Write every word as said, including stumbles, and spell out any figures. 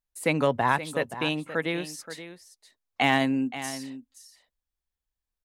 single batch single that's, batch being, that's produced, being produced, and and